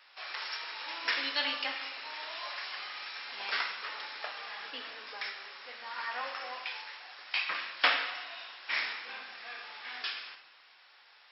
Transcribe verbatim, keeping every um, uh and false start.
Dito, Rika. Yan. Gandang araw po.